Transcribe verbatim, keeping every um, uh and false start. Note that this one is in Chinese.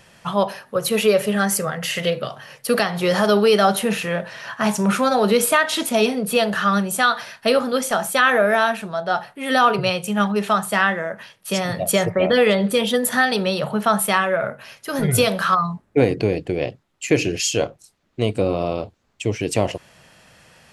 然后我确实也非常喜欢吃这个，就感觉它的味道确实，哎，怎么说呢？我觉得虾吃起来也很健康。你像还有很多小虾仁儿啊什么的，日料里面也经常会放虾仁儿，减是的，是的，减肥的人健身餐里面也会放虾仁儿，就很嗯，健康。对对对，确实是那个就是叫什么？